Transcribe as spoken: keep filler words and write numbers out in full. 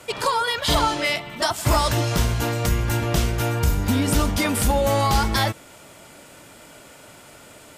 They call him Hermit the Frog. He's looking for a